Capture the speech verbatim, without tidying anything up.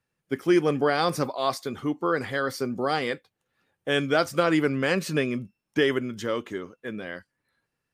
The Cleveland Browns have Austin Hooper and Harrison Bryant, and that's not even mentioning David Njoku in there.